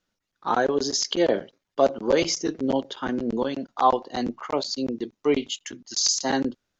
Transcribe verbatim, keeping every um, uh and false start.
I was scared, but wasted no time going out and crossing the bridge to the sand